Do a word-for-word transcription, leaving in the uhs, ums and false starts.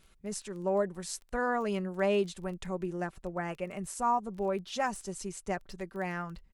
Mister Lord was thoroughly enraged when Toby left the wagon and saw the boy just as he stepped to the ground.